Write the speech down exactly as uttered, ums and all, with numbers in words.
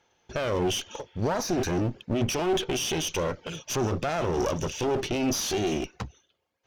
Paris, Washington rejoined her sister for the Battle of the Philippine Sea.